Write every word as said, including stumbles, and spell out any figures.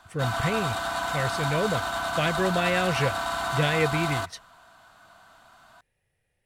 from pain, carcinoma, fibromyalgia, diabetes,